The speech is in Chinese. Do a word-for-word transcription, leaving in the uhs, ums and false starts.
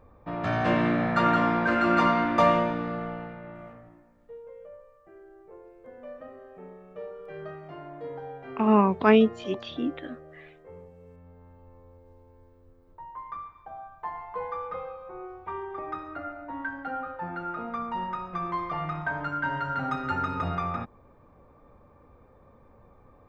哦，关于集体的。